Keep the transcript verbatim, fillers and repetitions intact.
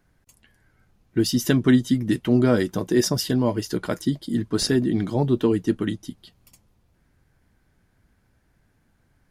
Le système politique des Tonga étant essentiellement aristocratique, ils possèdent une grande autorité politique.